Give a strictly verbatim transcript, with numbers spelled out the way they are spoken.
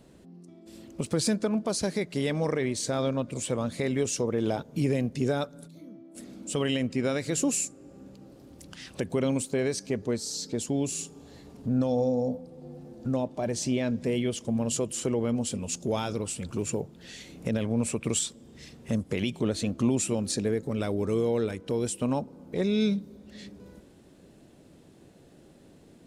Nos presentan un pasaje que ya hemos revisado en otros evangelios sobre la identidad, sobre la identidad de Jesús. Recuerdan ustedes que pues Jesús no, no aparecía ante ellos como nosotros se lo vemos en los cuadros, incluso en algunos otros, en películas incluso, donde se le ve con la aureola y todo esto, no. Él